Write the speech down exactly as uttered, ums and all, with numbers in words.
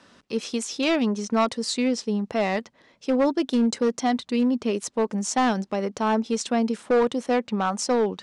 If his hearing is not too seriously impaired, he will begin to attempt to imitate spoken sounds by the time he is twenty-four to thirty months old.